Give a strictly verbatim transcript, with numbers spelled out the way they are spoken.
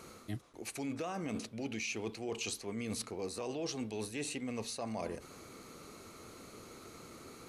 Фундамент будущего творчества Минского заложен был здесь, именно в Самаре.